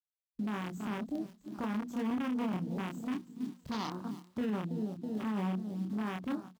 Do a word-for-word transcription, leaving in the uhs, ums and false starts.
Mà sáu thức có chứa năm điểm là sắc, thọ, tưởng, hành và thức.